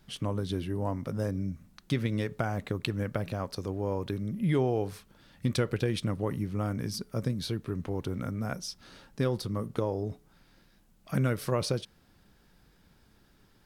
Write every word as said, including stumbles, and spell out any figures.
much knowledge as you want, but then giving it back or giving it back out to the world in your interpretation of what you've learned is, I think, super important. And that's the ultimate goal. I know for us,